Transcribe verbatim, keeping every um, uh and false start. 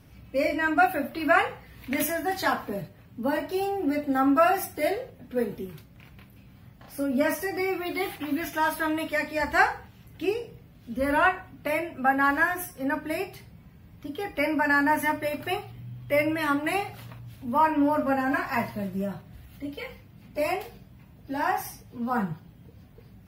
Page number fifty-one. This is the chapter working with numbers till twenty. So yesterday we did, previous class में हमने क्या किया था कि there are ten bananas in a plate. ठीक है, ten bananas है प्लेट में, ten में हमने one more banana ऐड कर दिया. ठीक है, ten plus one